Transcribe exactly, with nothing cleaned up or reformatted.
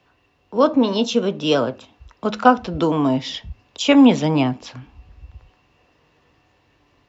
Вот мне нечего делать. Вот как ты думаешь, чем мне заняться?